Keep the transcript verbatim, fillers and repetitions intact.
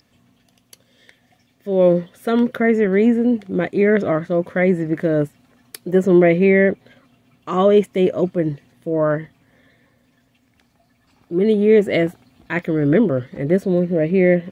For some crazy reason, my ears are so crazy because this one right here always stay open for many years as I can remember. And this one right here